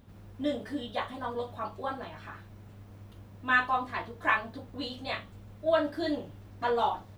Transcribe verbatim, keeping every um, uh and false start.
หนึ่งคืออยากให้น้องลดความอ้วนหน่อยอะค่ะมากองถ่ายทุกครั้งทุกวีคเนี่ยอ้วนขึ้นตลอด